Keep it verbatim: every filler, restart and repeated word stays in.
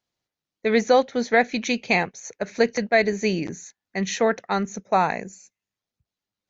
The result was refugee camps afflicted by disease and short on supplies.